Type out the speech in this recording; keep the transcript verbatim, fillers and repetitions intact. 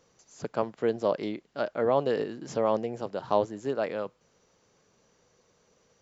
circumference or a uh around the surroundings of the house is it like a